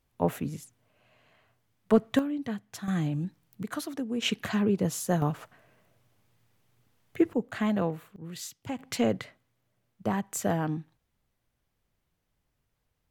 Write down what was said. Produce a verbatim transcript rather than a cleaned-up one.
office. But during that time, because of the way she carried herself, people kind of respected that um,